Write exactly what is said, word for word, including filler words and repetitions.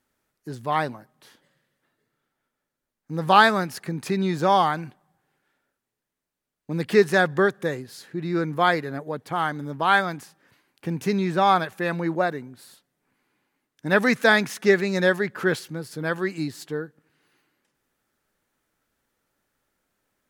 is violent. And the violence continues on when the kids have birthdays. Who do you invite and at what time? And the violence continues on at family weddings. And every Thanksgiving and every Christmas and every Easter.